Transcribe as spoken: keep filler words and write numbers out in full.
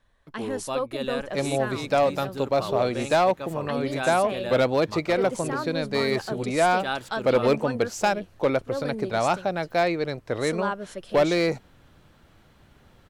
Hemos visitado tanto pasos habilitados como no habilitados para poder chequear las condiciones de seguridad, para poder conversar con las personas que trabajan acá y ver en terreno cuáles